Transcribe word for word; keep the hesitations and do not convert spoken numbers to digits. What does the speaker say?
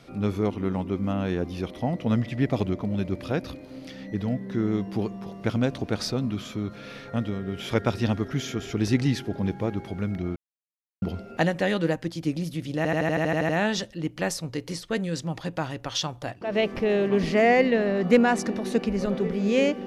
neuf heures le lendemain et à dix heures trente. On a multiplié par deux, comme on est deux prêtres. Et donc, euh, pour, pour permettre aux personnes de se, hein, de, de se répartir un peu plus sur, sur les églises, pour qu'on n'ait pas de problème de nombre. À l'intérieur de la petite église du village, les places ont été soigneusement préparées par Chantal. Avec euh, le gel, euh, des masques pour ceux qui les ont oubliés.